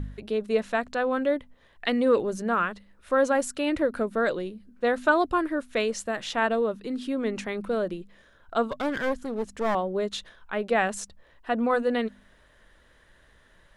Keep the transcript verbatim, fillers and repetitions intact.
It gave the effect, I wondered. I knew it was not, for as I scanned her covertly, there fell upon her face that shadow of inhuman tranquility, of unearthly withdrawal which, I guessed, had more than any